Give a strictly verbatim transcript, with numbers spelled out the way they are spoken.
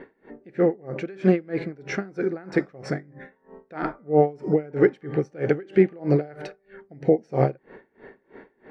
If you're well, traditionally making the transatlantic crossing, that was where the rich people stayed. The rich people on the left, on port side,